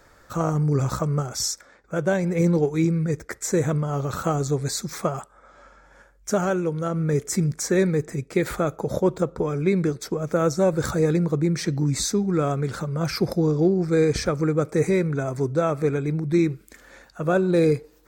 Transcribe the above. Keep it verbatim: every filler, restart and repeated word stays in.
מול החמאס, ועדיין אין רואים את קצה המערכה הזו וסופה. צה"ל אומנם צמצם את היקף הכוחות הפועלים ברצועת עזה, וחיילים רבים שגויסו למלחמה שוחררו ושבו לבתיהם, לעבודה וללימודים. אבל